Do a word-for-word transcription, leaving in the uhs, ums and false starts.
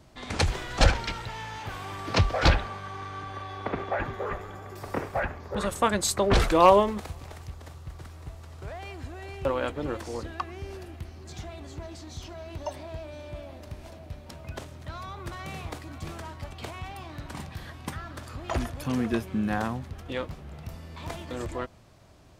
There's a fucking stole golem. By the way, I've been recording. You tell me this now? Yep. Been recording.